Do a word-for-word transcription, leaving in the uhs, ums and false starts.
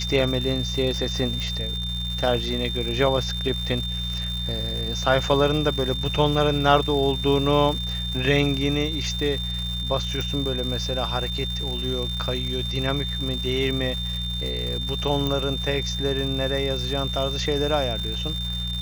H T M L'in, C S S'in işte tercihine göre, JavaScript'in e, sayfaların da böyle butonların nerede olduğunu, rengini işte basıyorsun böyle mesela hareket oluyor, kayıyor, dinamik mi değil mi, e, butonların, tekstlerin nereye yazacağın tarzı şeyleri ayarlıyorsun.